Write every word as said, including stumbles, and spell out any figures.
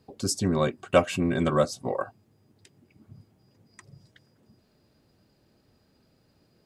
to stimulate production in the reservoir.